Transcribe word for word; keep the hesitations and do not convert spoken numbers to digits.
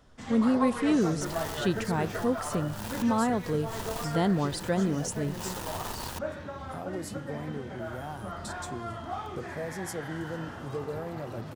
When he refused, she tried coaxing, mildly, then more strenuously. How was he going to react to the presence of even the wearing of a